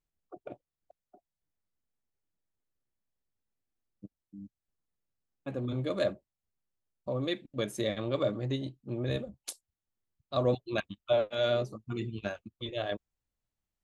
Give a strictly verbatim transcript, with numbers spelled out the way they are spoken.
แต่มันก็แบบพอมันไม่เปิดเสียงมันก็แบบไม่ได้มันไม่ได้แบบอารมณ์ของหนังเออสุนทรีย์ของหนังไม่ได้